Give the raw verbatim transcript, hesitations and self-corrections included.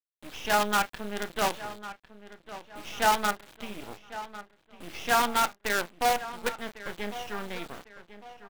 You shall not commit adultery. You shall not steal. You shall not bear false witness against your neighbor.